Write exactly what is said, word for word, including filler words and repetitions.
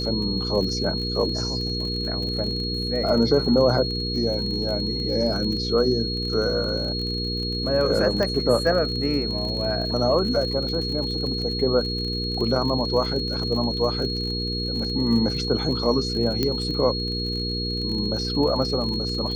فن خالص يعني لا هو خالص. فن لا هو فن ازاي انا يعني شايف ان هو هبد يعني يعني يعني شويه آه، ما لو آه، سألتك موسيقى. السبب ليه ما هو ما انا هقول لك انا شايف ان هي موسيقى متركبه كلها نمط واحد اخذ نمط واحد ما فيش تلحين خالص هي هي موسيقى مسروقه مثلا بس